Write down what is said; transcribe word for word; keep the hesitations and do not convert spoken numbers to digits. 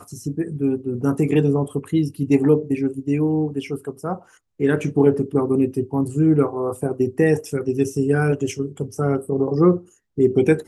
participer, de, de, d'intégrer des entreprises qui développent des jeux vidéo, des choses comme ça. Et là, tu pourrais peut-être leur donner tes points de vue, leur euh, faire des tests, faire des essayages, des choses comme ça sur leur jeu. Et peut-être